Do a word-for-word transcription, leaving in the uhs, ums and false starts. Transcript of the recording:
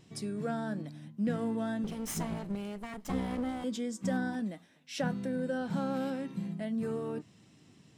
to run. No one can save me, that damage is done. Shot through the heart and you're